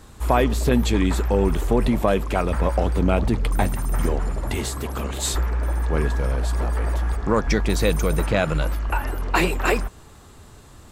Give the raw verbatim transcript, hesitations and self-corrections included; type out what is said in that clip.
Five centuries old forty-five caliber automatic at your testicles. Where is the rest of it? Rourke jerked his head toward the cabinet. I... I... I...